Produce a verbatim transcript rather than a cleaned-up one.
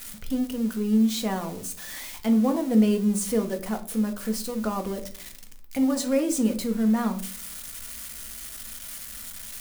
pink and green shells, and one of the maidens filled a cup from a crystal goblet and was raising it to her mouth.